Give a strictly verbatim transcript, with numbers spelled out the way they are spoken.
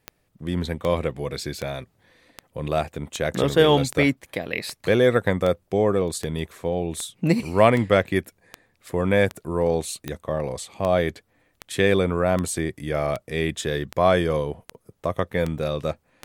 viimeisen kahden vuoden sisään on lähtenyt Jacksonvillesta. No se on pitkä lista. Pelirakentajat Bortles ja Nick Foles, niin. running backit Fournette, Rawls ja Carlos Hyde, Jalen Ramsey ja A J Bio takakentältä,